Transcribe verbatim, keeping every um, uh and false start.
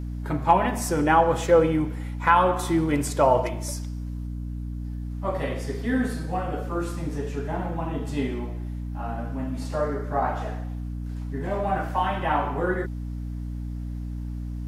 components, so now we'll show you how to install these. Okay, so here's one of the first things that you're going to want to do uh, when you start your project. You're going to want to find out where you're